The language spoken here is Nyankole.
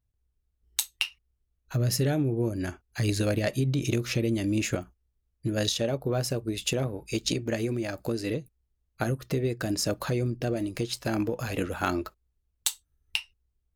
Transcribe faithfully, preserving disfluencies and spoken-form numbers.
Abasiraamu boona aizooba rya Eid ery'okushara enyamaishwa nibazishara kubaasa kwijukiraho eki Ibrahimu yakozire arikutebeekanisa kuhayo omutabani nk'ekitambo ahari Ruhanga.